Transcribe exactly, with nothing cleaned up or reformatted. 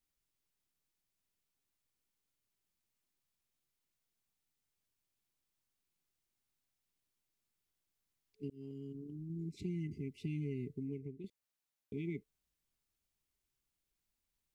อืมใช่ครับใช่ผมเหมือนผมก็เฮ้ยแบบ